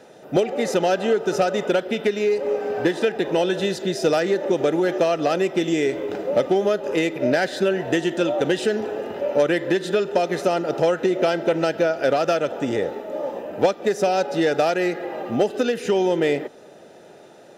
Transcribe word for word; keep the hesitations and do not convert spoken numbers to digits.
मुल्क की समाजी और इक़्तिसादी तरक्की के लिए डिजिटल टेक्नोलॉजीज़ की सलाहियत को बरूए कार लाने के लिए हुकूमत एक नेशनल डिजिटल कमीशन और एक डिजिटल पाकिस्तान अथॉरिटी कायम करने का इरादा रखती है। वक्त के साथ ये अदारे मुख्तलिफ शोबों में